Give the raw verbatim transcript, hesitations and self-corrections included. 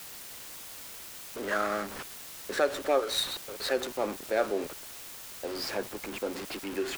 Ja, ist halt super, ist, ist halt super Werbung. Also es ist halt wirklich, man sieht die Videos